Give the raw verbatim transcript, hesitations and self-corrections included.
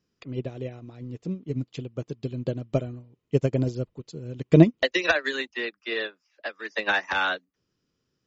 ሜዳሊያ ማግኘትም የምትችልበት እድል እንደነበረ ነው የተገነዘብኩት። ልክ ነኝ? I think I really did give everything I had